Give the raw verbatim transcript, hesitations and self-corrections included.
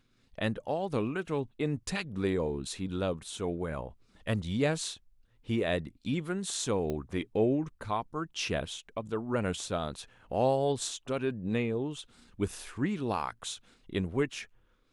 and all the little intaglios he loved so well. And yes, he had even sold the old copper chest of the Renaissance, all studded nails with three locks, in which